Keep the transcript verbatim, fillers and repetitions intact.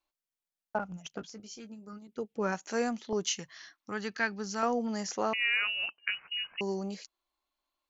Главное, чтобы собеседник был не тупой, а в твоем случае вроде как бы заумные слова у них